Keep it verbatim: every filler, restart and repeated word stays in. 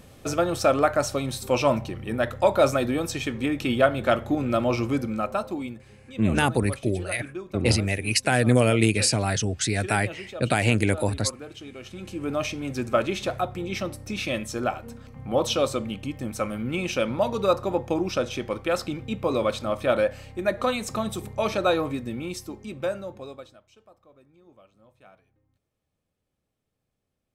w nazywaniu Sarlaka swoim stworzonkiem, jednak Oka znajdujący się w wielkiej jamie Carkoon na morzu Wydm na Tatooine naapurit kuulee esimerkiksi, tai ne voi olla liikesalaisuuksia tai jotain henkilökohtaista. Roślinki wynosi między dwadzieścia a pięćdziesiąt tysięcy lat. Młodsze osobniki, tym samym mniejsze, mogą dodatkowo poruszać się pod piaskiem i polować na ofiarę, jednak koniec końców osiadają w jednym miejscu i będą polować na przypadkowe, nieuważne ofiary.